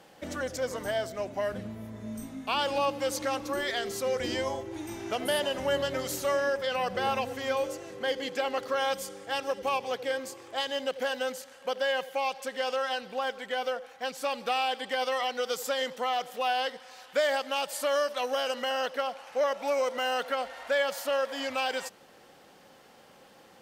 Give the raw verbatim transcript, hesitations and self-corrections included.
Patriotism has no party. I love this country, and so do you. The men and women who serve in our battlefields may be Democrats and Republicans and independents, but they have fought together and bled together, and some died together under the same proud flag. They have not served a red America or a blue America. They have served the United States.